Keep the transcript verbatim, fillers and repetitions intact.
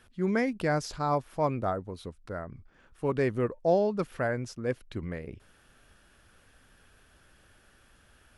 You may guess how fond I was of them, for they were all the friends left to me.